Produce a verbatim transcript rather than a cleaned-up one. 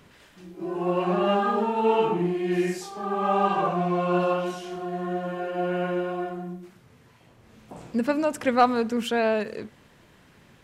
Na pewno odkrywamy duże